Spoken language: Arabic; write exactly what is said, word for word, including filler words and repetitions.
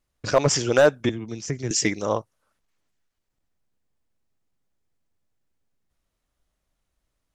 خمس سيزونات ب- من سجن لسجن، اه.